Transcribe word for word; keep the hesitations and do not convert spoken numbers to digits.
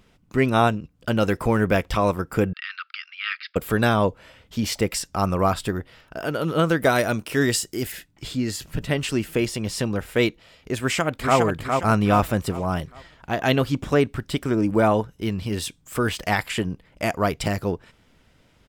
bring on another cornerback, Tolliver could end up getting the axe. But for now, he sticks on the roster. Another guy I'm curious if he's potentially facing a similar fate is Rashad Coward, Rashad Coward on the offensive line. I, I know he played particularly well in his first action at right tackle.